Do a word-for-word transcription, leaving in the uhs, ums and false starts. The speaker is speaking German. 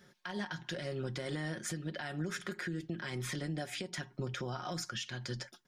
Alle aktuellen Modelle sind mit einem luftgekühlten Einzylinder-Viertaktmotor ausgestattet.